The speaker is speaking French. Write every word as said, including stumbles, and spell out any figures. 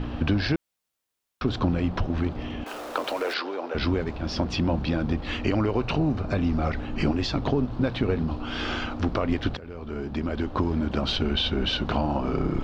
de jeu, chose qu'on a éprouvée. Quand on l'a joué, on l'a joué avec un sentiment bien dé... et on le retrouve à l'image et on est synchrone naturellement. Vous parliez tout à l'heure d'Emma de Caunes dans ce, ce, ce grand euh,